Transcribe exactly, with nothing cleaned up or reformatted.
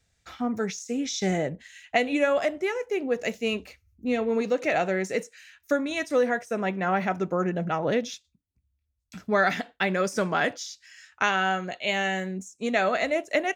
conversation. And, you know, and the other thing with, I think, you know, when we look at others, it's, for me, it's really hard because I'm like, now I have the burden of knowledge where I know so much. Um, and, you know, and it's, and it's